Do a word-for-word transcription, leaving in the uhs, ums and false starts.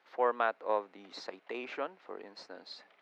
format of the citation. For instance,